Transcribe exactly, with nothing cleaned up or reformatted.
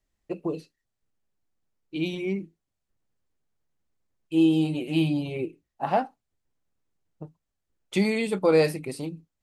Después. Y, y, y, ajá. Sí, se podría decir que sí.